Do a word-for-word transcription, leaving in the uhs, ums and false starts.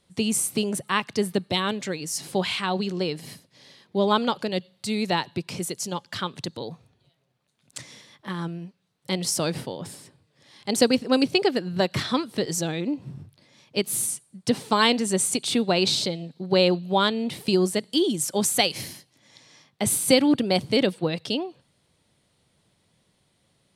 these things act as the boundaries for how we live. Well, I'm not going to do that because it's not comfortable, um, and so forth. And so we th- when we think of it, the comfort zone, it's defined as a situation where one feels at ease or safe, a settled method of working,